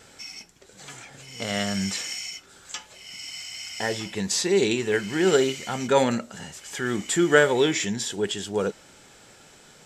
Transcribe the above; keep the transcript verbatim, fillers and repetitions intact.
And as you can see, they're really, I'm going through two revolutions, which is what it